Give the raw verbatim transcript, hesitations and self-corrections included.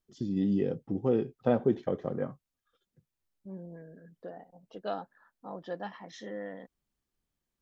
自己也不会不太会调调料。嗯，对，这个呃，我觉得还是